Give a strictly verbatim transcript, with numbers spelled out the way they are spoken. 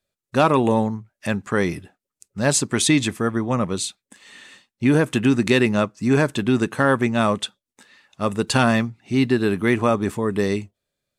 got alone, and prayed. And that's the procedure for every one of us. You have to do the getting up. You have to do the carving out of the time. He did it a great while before day.